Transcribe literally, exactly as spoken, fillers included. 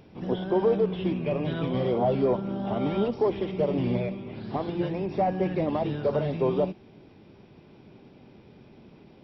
उसको भी तो ठीक करनी थी मेरे भाइयों। हमें ही कोशिश करनी है। हम ये नहीं चाहते कि हमारी कब्रें दोज़ख